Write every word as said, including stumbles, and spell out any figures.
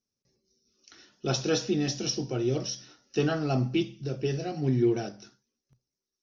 Les tres finestres superiors tenen l'ampit de pedra motllurat.